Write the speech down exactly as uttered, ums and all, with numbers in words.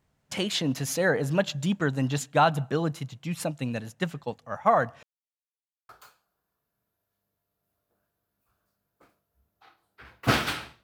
invitation to Sarah is much deeper than just God's ability to do something that is difficult or hard.